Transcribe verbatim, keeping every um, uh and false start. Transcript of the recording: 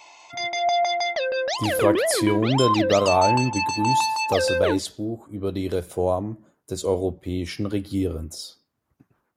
Die Fraktion der Liberalen begrüßt das Weißbuch über die Reform des europäischen Regierens.